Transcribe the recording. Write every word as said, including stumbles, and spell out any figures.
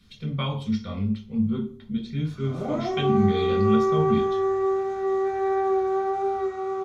im Bauzustand und wird mit Hilfe von Spendengeldern restauriert.